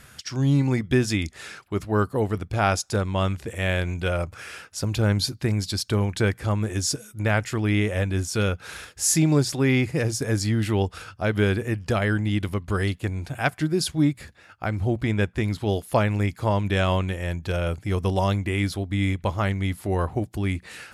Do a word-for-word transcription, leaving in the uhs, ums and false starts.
extremely busy with work over the past uh, month, and uh, sometimes things just don't uh, come as naturally and as uh, seamlessly as as usual. I'm in, in dire need of a break, and after this week, I'm hoping that things will finally calm down, and uh, you know the long days will be behind me for hopefully